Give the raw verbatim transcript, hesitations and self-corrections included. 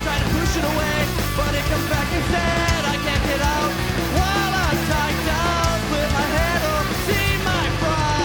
Try to push it away, but it comes back instead. I can't get out while I'm tied down. Put my head up, see my pride.